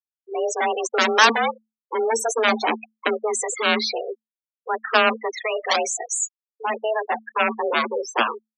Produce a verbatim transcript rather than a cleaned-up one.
These ladies my mother, and Missus Magic, and Missus Hashi, were called the Three Graces. Lord Beaverbrook called them that himself.